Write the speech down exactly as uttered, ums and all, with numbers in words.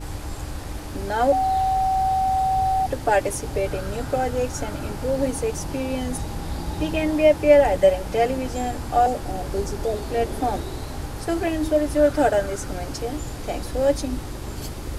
Now, to participate in new projects and improve his experience, he can be appear either in television or on digital platform. So friends, what is your thought on this comment here? Thanks for watching.